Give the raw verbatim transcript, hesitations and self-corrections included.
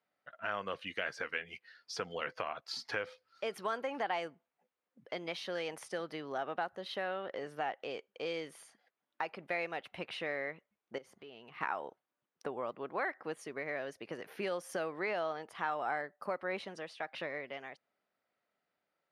I don't know if you guys have any similar thoughts. Tiff? It's one thing that I initially and still do love about the show is that it is, I could very much picture this being how the world would work with superheroes because it feels so real and it's how our corporations are structured and our